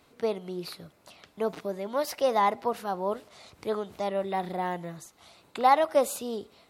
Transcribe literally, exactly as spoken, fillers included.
Permiso. ¿Nos podemos quedar, por favor?, preguntaron las ranas. Claro que sí,